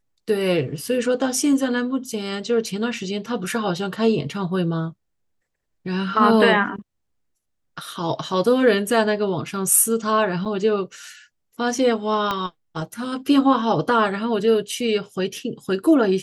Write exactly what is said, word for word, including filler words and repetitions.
对，所以说到现在呢，目前就是前段时间他不是好像开演唱会吗？然啊，对后啊，好好多人在那个网上撕他，然后我就发现哇，他变化好大，然后我就去回听回顾了一